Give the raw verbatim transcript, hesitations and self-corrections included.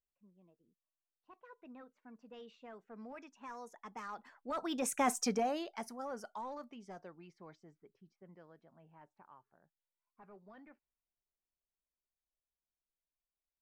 community. Check out the notes from today's show for more details about what we discussed today, as well as all of these other resources that Teach Them Diligently has to offer. Have a wonderful